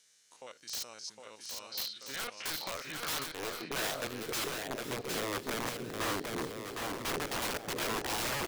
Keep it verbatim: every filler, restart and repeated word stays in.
quite this size in Belfast. Yeah, yeah.